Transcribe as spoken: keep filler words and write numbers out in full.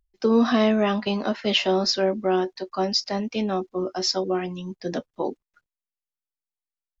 The two high-ranking officials were brought to Constantinople as a warning to the Pope.